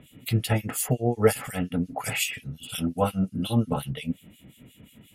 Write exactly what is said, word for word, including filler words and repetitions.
It contained four referendum questions and one non-binding